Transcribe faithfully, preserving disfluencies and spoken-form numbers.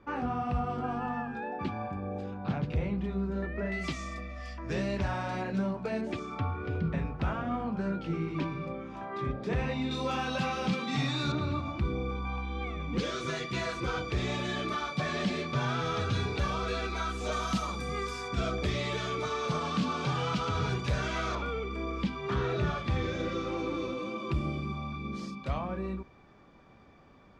I came to the place that I know best and found the key to tell you I love you. Music is my pen and my paper, the note in my song, the beat of my heart. Girl, I love you. Started